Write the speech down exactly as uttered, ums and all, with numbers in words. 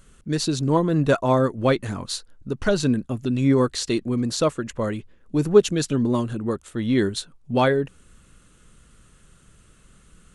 Missus Norman de R. Whitehouse, the president of the New York State Women's Suffrage Party, with which Mister Malone had worked for years, wired,